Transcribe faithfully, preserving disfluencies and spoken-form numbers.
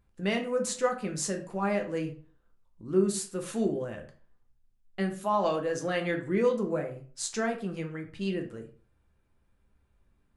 The man who had struck him said quietly, "Loose the fool, Ed," and followed as Lanyard reeled away, striking him repeatedly.